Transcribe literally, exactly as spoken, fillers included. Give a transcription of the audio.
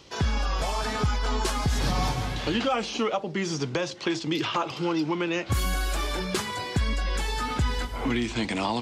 Are you guys sure Applebee's is the best place to meet hot, horny women at? What are you thinking, Olive?